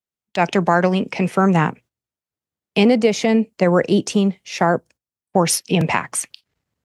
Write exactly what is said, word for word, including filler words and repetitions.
Doctor Bartolink confirmed that. In addition, there were eighteen sharp force impacts.